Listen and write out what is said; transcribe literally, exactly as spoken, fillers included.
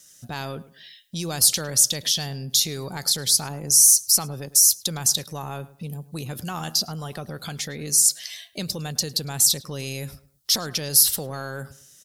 about U S jurisdiction to exercise some of its domestic law. You know, we have not, unlike other countries, implemented domestically charges for